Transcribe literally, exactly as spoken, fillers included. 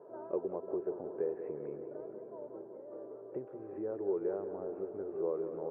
Alguma coisa acontece em mim. Tento desviar o olhar, mas os meus olhos não